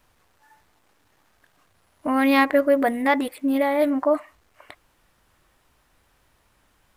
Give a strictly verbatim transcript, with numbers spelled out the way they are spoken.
और यहाँ पे कोई बंदा दिख नहीं रहा है हमको।